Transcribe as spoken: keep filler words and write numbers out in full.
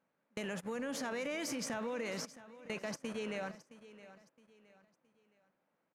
de los buenos saberes y sabores de Castilla y León.